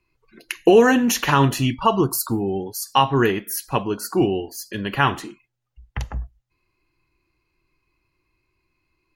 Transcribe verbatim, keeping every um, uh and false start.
Orange County Public Schools operates public schools in the county.